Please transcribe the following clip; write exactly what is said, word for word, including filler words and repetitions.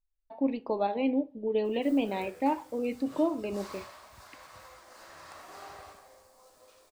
irakurriko bagenu gure ulermena eta hobetuko genuke.